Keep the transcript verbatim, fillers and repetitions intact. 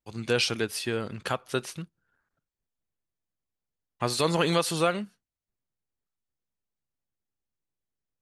Und an der Stelle jetzt hier einen Cut setzen. Hast du sonst noch irgendwas zu sagen?